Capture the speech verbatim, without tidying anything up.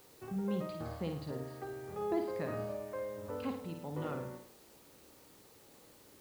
meaty centres, biscuits, cat people know.